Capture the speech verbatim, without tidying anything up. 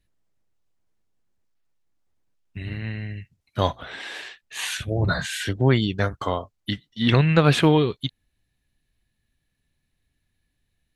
うーん。あ、そうなんです。すごい、なんか、い、いろんな場所行っ